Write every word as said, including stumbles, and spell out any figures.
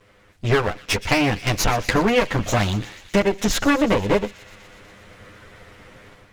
Europe, Japan, and South Korea complained that it discriminated